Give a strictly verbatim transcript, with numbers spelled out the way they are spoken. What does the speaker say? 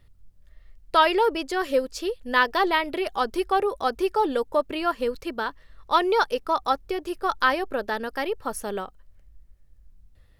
ତୈଳବୀଜ ହେଉଛି ନାଗାଲାଣ୍ଡରେ ଅଧିକରୁ ଅଧିକ ଲୋକପ୍ରିୟ ହେଉଥିବା ଅନ୍ୟ ଏକ ଅତ୍ୟଧିକ ଆୟ ପ୍ରଦାନକାରୀ ଫସଲ ।